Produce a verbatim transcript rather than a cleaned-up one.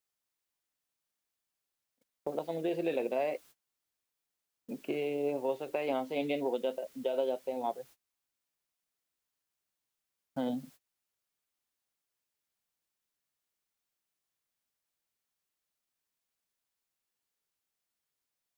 थोड़ा-सा मुझे इसलिए लग रहा है कि हो सकता है यहाँ से इंडियन बहुत ज़्यादा ज़्यादा जाते हैं वहाँ पे। हुँ।